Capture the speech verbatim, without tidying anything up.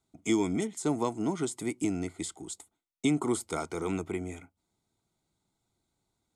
и умельцем во множестве иных искусств, инкрустатором, например.